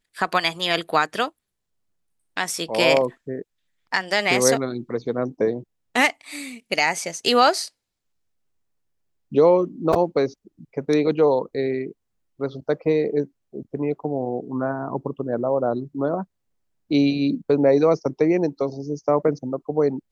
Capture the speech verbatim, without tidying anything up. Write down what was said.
japonés nivel cuatro, así que Oh, qué, ando en qué eso. bueno, impresionante. Gracias. ¿Y vos? Yo, no, pues, ¿qué te digo yo? Eh, resulta que he, he tenido como una oportunidad laboral nueva y pues me ha ido bastante bien, entonces he estado pensando como en,